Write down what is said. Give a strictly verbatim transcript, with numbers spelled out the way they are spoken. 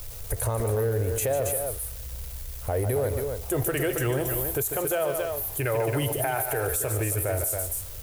The Common Rarity Chev. How you doing? Doing pretty good, Julian. This comes out, you know, a week after some of these events.